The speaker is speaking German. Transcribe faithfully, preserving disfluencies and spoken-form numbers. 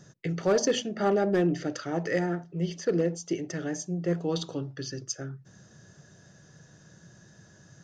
Im preußischen Parlament vertrat er nicht zuletzt die Interessen der Großgrundbesitzer.